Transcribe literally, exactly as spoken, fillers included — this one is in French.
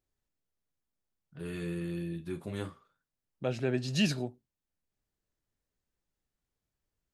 Et de combien? Bah, je lui avais dit dix, gros.